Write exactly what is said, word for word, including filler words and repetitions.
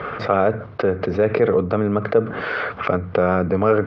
ساعات تذاكر قدام المكتب، فانت دماغك